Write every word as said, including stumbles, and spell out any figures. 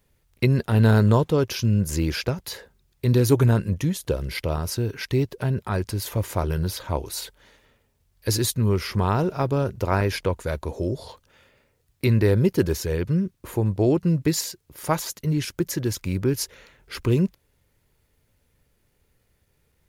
In einer norddeutschen Seestadt, in der sogenannten Düsternstraße, steht ein altes, verfallenes Haus. Es ist nur schmal, aber drei Stockwerke hoch. In der Mitte desselben, vom Boden bis fast in die Spitze des Giebels, springt